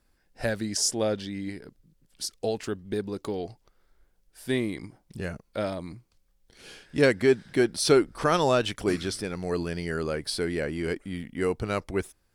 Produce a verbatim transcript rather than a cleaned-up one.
heavy, sludgy, ultra biblical theme. Yeah. Um, yeah, good, good. So chronologically, just in a more linear, like, so yeah, you, you, you open up with